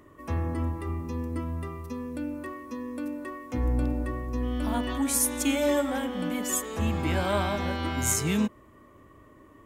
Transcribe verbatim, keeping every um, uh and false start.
Опустела без тебя земля.